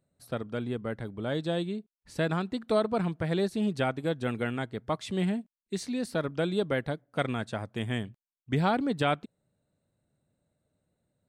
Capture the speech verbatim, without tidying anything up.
सर्वदलीय बैठक बुलाई जाएगी। सैद्धांतिक तौर पर हम पहले से ही जातिगत जनगणना के पक्ष में हैं, इसलिए सर्वदलीय बैठक करना चाहते हैं। बिहार में जाति